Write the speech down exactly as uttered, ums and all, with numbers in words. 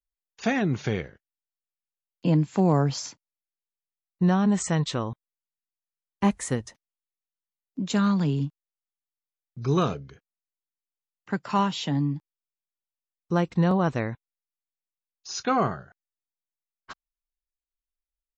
Fanfare. Enforce. Non-essential. Exit. Jolly. Glug. Precaution. Like no other. Scar.